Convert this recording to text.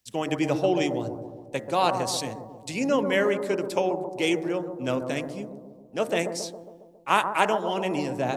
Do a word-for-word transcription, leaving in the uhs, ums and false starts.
It's going to be the Holy One that God has sent. Do you know Mary could have told Gabriel, no, thank you. No, thanks. I, I don't want any of that.